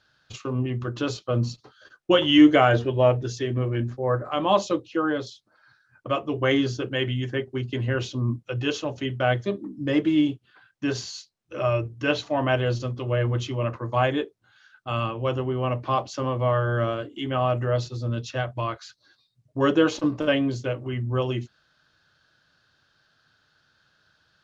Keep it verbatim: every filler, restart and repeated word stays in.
from you participants what you guys would love to see moving forward. I'm also curious about the ways that maybe you think we can hear some additional feedback that maybe this uh, this format isn't the way in which you want to provide it, uh, whether we want to pop some of our uh, email addresses in the chat box. Were there some things that we really